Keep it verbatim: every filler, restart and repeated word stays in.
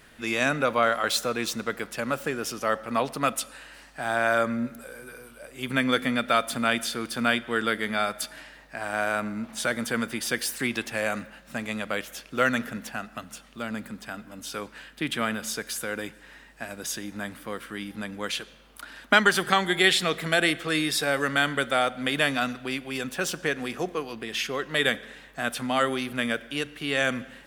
The end of our, our studies in the book of Timothy. This is our penultimate um, evening looking at that tonight. So tonight we're looking at um, Second Timothy six, three to ten, thinking about learning contentment. Learning contentment. So do join us six thirty uh, this evening for, for evening worship. Members of Congregational Committee, please uh, remember that meeting, and we, we anticipate and we hope it will be a short meeting uh, tomorrow evening at eight p.m.